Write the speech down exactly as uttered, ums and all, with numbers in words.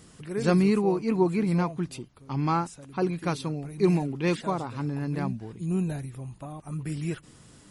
zamir wo irgo giri na kulti amma halgi kasongo irmongu de kwara hannan da ambori nous n'arrivons pas à embellir